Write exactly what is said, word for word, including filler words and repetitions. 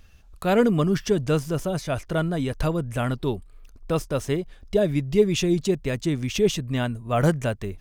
कारण मनुष्य जसजसा शास्त्रांना यथावत जाणतो, तसतसे त्या विद्येविषयीचे त्याचे विशेष ज्ञान वाढत जाते.